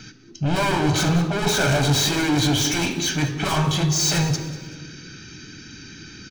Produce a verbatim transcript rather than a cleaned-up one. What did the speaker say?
Laurelton also has a series of streets with planted centres.